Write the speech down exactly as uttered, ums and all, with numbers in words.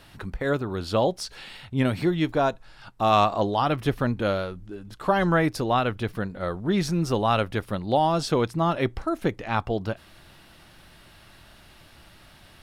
compare the results. You know, here you've got uh, a lot of different uh, crime rates, a lot of different uh, reasons, a lot of different laws. So it's not a perfect apple to